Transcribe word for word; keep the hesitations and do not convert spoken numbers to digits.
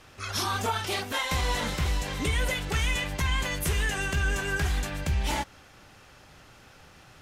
Hard Rock F M, music with attitude.